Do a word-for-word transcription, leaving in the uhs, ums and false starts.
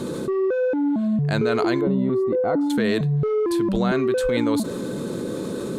And then I'm going to use the X fade to blend between those